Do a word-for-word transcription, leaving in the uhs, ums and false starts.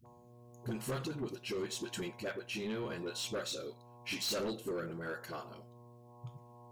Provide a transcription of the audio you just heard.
Confronted with a choice between cappuccino and espresso, she settled for an Americano.